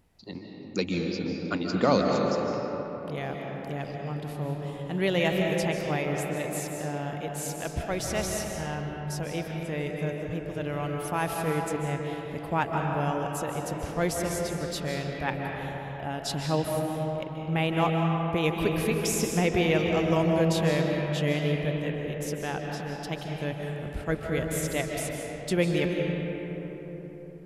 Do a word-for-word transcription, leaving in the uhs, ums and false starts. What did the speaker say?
and legumes and onions and garlic, for example. Yeah, yeah, wonderful. And really, I think the takeaway is that it's uh, it's a process. Um, so even the, the, the people that are on five foods and they're they're quite unwell, it's a it's a process to return back uh, to health. It may not be a quick fix. It may be a, a longer term journey, but it's about sort of taking the appropriate steps, doing the